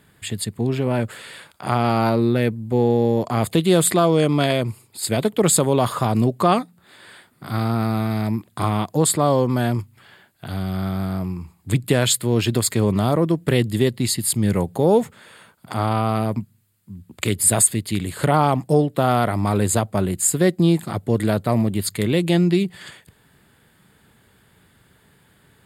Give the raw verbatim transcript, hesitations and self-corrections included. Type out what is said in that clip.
všetci používajú. Alebo, a vtedy oslavujeme sviatok, ktorý sa volá Chanuka a, a oslavujeme a, víťazstvo židovského národu pred dvetisícmi rokov a keď zasvietili chrám, oltár a mali zapaliť svetník a podľa talmudickej legendy